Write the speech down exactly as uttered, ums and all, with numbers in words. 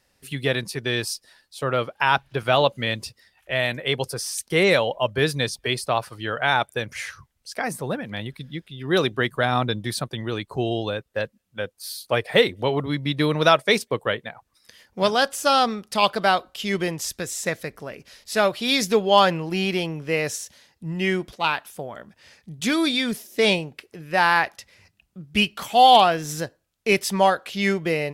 if you get into this sort of app development and able to scale a business based off of your app, then phew, sky's the limit, man. You could you could really break ground and do something really cool that that that's like, hey, what would we be doing without Facebook right now? Well, let's um talk about Cuban specifically. So he's the one leading this new platform. Do you think that because it's Mark Cuban